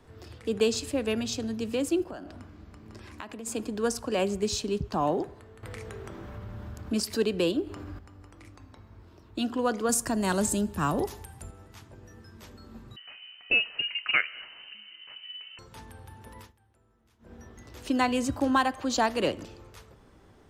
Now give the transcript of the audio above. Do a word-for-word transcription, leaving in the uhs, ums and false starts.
e deixe ferver mexendo de vez em quando. Acrescente duas colheres de xilitol, misture bem, inclua duas canelas em pau, finalize com o maracujá grande.